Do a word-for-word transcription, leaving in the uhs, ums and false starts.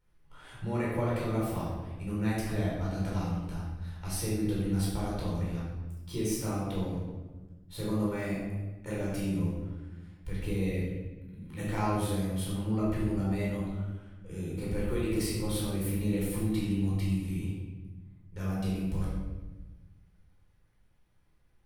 Muore qualche ora fa in un nightclub ad Atlanta a seguito di una sparatoria. Chi è stato? Secondo me relativo, perché le cause non sono nulla più nulla meno eh, che per quelli che si possono definire futili motivi davanti all'importante